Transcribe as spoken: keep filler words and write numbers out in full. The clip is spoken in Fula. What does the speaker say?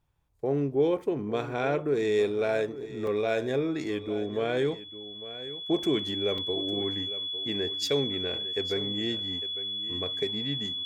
Pon goto mahaɗo e la no lanyal e dow mayo, fotoji lampa woli ina cawdina e bangeji makka ɗiɗiɗi.